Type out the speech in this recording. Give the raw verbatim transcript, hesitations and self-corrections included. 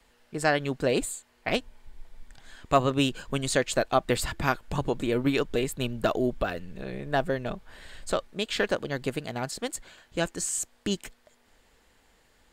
Is that a new place, right? Probably when you search that up, there's a, probably a real place named Daupan. You never know. So make sure that when you're giving announcements, you have to speak